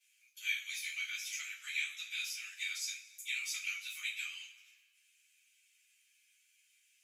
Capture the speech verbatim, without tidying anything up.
I always do my best to try to bring out the best in our guests, and, you know, sometimes if I don't,